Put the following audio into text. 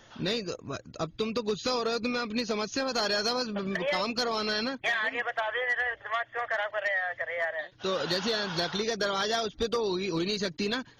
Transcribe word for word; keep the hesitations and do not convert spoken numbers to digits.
नहीं तो अब तुम तो गुस्सा हो रहे हो, तो मैं अपनी समस्या बता रहा था, बस काम करवाना है ना। आगे बता दे, दिमाग क्यों खराब कर रहे हैं कर रहे यार। तो जैसे लकड़ी का दरवाजा उस पे तो हो ही नहीं सकती ना,